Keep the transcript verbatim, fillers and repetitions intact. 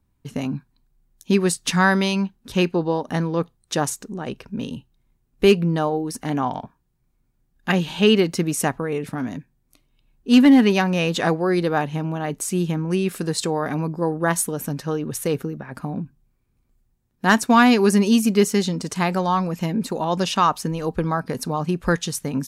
everything. He was charming, capable, and looked just like me. Big nose and all. I hated to be separated from him. Even at a young age, I worried about him when I'd see him leave for the store and would grow restless until he was safely back home. That's why it was an easy decision to tag along with him to all the shops in the open markets while he purchased things